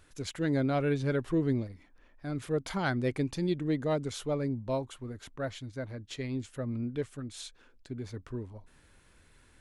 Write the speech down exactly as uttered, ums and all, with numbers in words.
The stringer nodded his head approvingly, and for a time they continued to regard the swelling bulks with expressions that had changed from indifference to disapproval.